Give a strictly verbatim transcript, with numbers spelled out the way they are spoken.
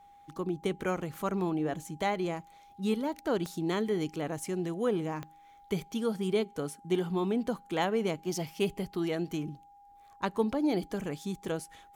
el Comité Pro Reforma Universitaria y el acta original de declaración de huelga, testigos directos de los momentos clave de aquella gesta estudiantil. Acompañan estos registros